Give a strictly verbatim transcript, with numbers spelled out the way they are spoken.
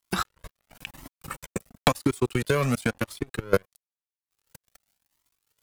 Parce que sur Twitter, je me suis aperçu que